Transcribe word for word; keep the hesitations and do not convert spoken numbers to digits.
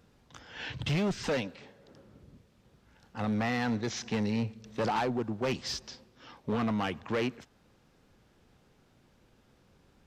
Do you think on a man this skinny that I would waste one of my great